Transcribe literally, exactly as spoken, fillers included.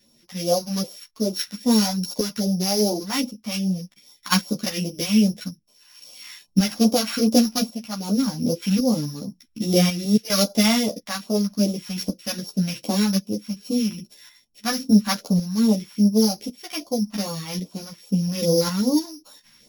E algumas coisas, tipo, um biscoito, um bolo, né, que tem açúcar ali dentro. Mas quanto a fruta, não pode reclamar, não. Meu filho ama. E aí, eu até tava falando com ele, assim, que eu precisava no supermercado. Eu falei assim, filho, você vai no supermercado com mamãe? Ele assim, vó, o que que você quer comprar? Aí ele falou assim, melão,